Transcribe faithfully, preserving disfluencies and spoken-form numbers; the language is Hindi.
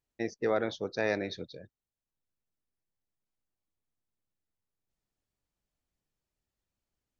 इसके बारे में सोचा है या नहीं सोचा है?